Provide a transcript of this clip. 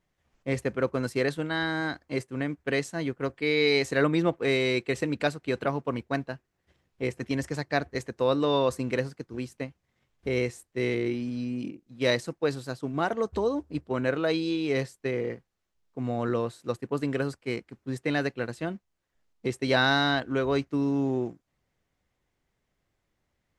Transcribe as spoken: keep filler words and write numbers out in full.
Este, pero cuando si eres una, este, una empresa, yo creo que será lo mismo, eh, que es en mi caso, que yo trabajo por mi cuenta. Este, tienes que sacar, este, todos los ingresos que tuviste. Este, y, y a eso, pues, o sea, sumarlo todo y ponerlo ahí, este, como los, los tipos de ingresos que, que pusiste en la declaración. Este, ya luego ahí tú,